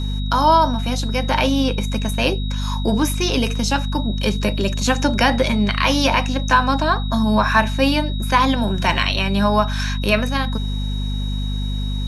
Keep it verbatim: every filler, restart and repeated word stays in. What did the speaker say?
اه ما فيهاش بجد اي افتكاسات. وبصي اللي اكتشفته اللي اكتشفته بجد ان اي اكل بتاع مطعم هو حرفيا سهل ممتنع. يعني هو يعني مثلا كنت